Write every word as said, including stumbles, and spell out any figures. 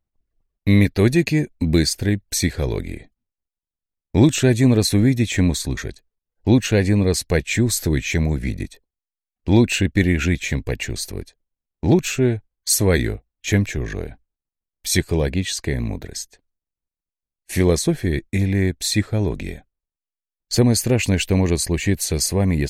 Методики быстрой психологии. Лучше один раз увидеть, чем услышать. Лучше один раз почувствовать, чем увидеть. Лучше пережить, чем почувствовать. Лучше свое, чем чужое. Психологическая мудрость. Философия или психология? Самое страшное, что может случиться с вами, если